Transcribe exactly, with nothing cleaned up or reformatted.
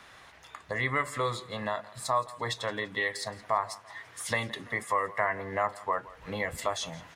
The river flows in a southwesterly direction past Flint before turning northward near Flushing.